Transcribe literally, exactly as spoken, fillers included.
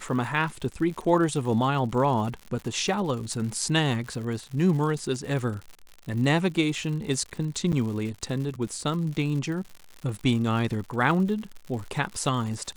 from a half to three quarters of a mile broad, but the shallows and snags are as numerous as ever, and navigation is continually attended with some danger of being either grounded or capsized.